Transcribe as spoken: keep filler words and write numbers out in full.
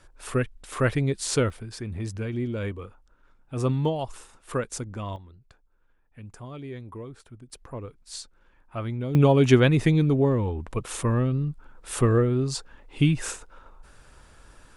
fret, fretting its surface in his daily labour, as a moth frets a garment, entirely engrossed with its products, having no knowledge of anything in the world but fern, furze, heath,